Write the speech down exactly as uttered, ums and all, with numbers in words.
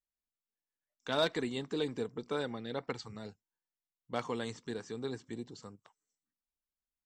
Cada creyente la interpreta de manera personal, bajo la inspiración del Espíritu Santo.